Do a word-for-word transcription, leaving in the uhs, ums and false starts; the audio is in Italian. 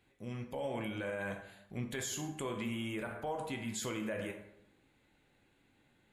un po' il, un tessuto di rapporti e di solidarietà